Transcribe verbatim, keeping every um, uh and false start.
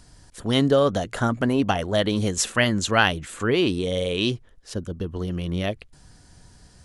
"Swindled the company by letting his friends ride free, eh?" said the bibliomaniac.